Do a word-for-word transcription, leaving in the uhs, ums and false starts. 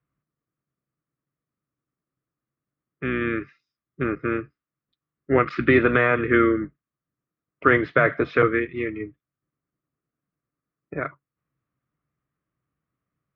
Mm, hmm Wants to be the man who brings back the Soviet Union. Yeah.